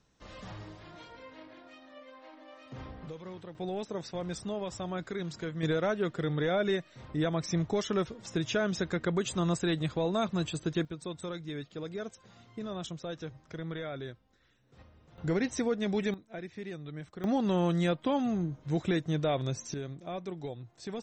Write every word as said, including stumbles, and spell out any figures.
Доброе утро, полуостров. С вами снова самое крымское в мире радио Крым Реалии. И я, Максим Кошелев. Встречаемся, как обычно, на средних волнах на частоте пятьсот сорок девять килогерц и на нашем сайте Крым Реалии. Говорить сегодня будем о референдуме в Крыму, но не о том двухлетней давности, а о другом. В